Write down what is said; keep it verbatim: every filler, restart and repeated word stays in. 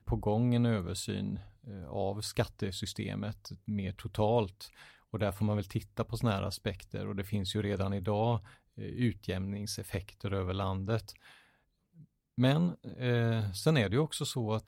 på gång en översyn av skattesystemet mer totalt. Och där får man väl titta på såna här aspekter. Och det finns ju redan idag utjämningseffekter över landet. Men eh, sen är det ju också så att